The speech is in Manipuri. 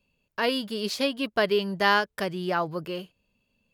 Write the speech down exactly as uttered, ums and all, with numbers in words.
ꯑꯩꯒꯤ ꯏꯁꯩꯒꯤ ꯄꯔꯦꯡꯗ ꯀꯔꯤ ꯌꯥꯎꯕꯒꯦ?